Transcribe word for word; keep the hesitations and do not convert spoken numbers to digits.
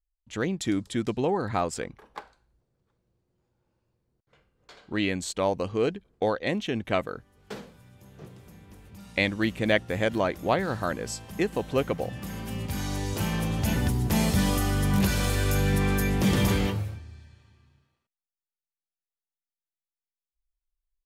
Drain tube to the blower housing. Reinstall the hood or engine cover. And reconnect the headlight wire harness if applicable.